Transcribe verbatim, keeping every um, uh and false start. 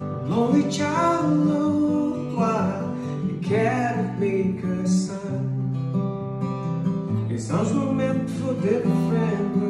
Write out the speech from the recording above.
Lonely child, look while you can't make a sound. His songs were meant for different